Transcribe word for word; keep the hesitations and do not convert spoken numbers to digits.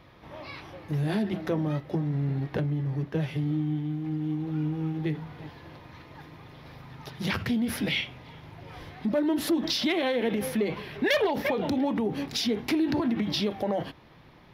ذلك ما كنت منه تحيد يقيني فلح بل ممسو تشي غير فلح نبو فدومودو تشي كلي دون دي بيجي كونو